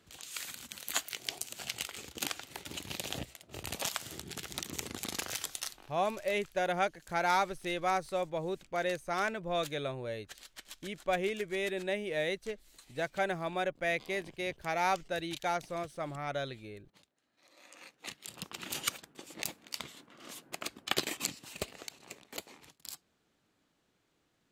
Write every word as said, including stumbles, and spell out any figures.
हम एहि तरहक खराब सेवासँ बहुत परेशान भऽ गेलहुँ अछि। ई पहिल बेर नहि अछि जखन हमर पैकेजकेँ खराब तरीकासँ सम्हारल गेल।